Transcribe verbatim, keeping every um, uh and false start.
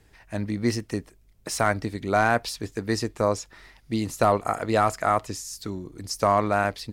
and we visited scientific labs with the visitors. We installed, uh, we asked artists to install labs in